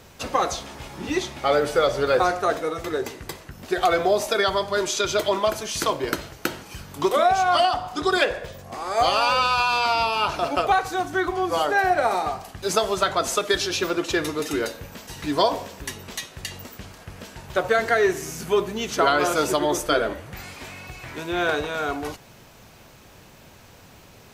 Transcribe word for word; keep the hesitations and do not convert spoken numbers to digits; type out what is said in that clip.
Patrz, widzisz? Ale już teraz wyleci. Tak, tak, teraz wyleci. Ty, ale Monster, ja wam powiem szczerze, on ma coś w sobie. Gotujesz? A, do góry! Bo patrz na twojego Monstera! Tak. Znowu zakład, co pierwsze się według ciebie wygotuje? Piwo? Ta pianka jest zwodnicza. Ja jestem za Monsterem. Nie, nie, nie.